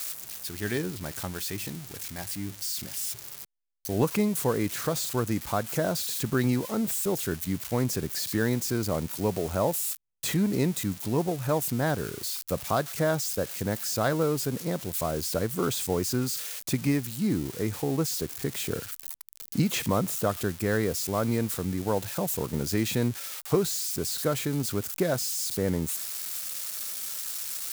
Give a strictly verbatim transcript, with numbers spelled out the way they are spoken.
So here it is, my conversation with Matthew Smith. Looking for a trustworthy podcast to bring you unfiltered viewpoints and experiences on global health? Tune into Global Health Matters, the podcast that connects silos and amplifies diverse voices to give you a holistic picture. Each month, Doctor Gary Aslanyan from the World Health Organization hosts discussions with guests spanning